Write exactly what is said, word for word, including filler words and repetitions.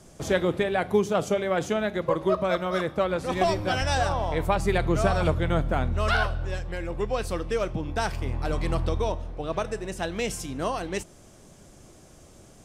O sea que usted le acusa a Sole Bayona que por culpa de no haber estado la señorita... No, para nada. Es fácil acusar no. a los que no están. No, no, me lo culpo del sorteo, al puntaje, a lo que nos tocó. Porque aparte tenés al Messi, ¿no? Al Messi...